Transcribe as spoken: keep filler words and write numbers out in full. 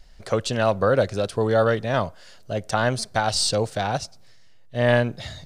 coaching in Alberta, because that's where we are right now. Like, times pass so fast. And